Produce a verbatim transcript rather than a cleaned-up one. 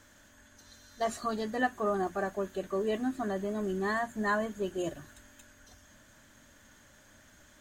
Las joyas de la corona para cualquier gobierno son las denominadas naves de guerra.